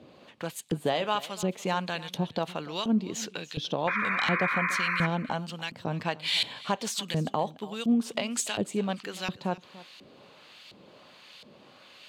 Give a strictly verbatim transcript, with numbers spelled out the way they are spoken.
Du hast selber vor sechs Jahren deine Tochter verloren, die ist äh, gestorben im Alter von zehn Jahren an so einer Krankheit. Hattest du denn auch Berührungsängste, als jemand gesagt hat,